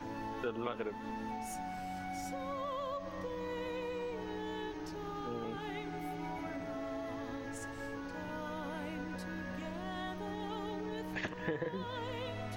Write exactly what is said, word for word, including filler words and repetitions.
المغرب.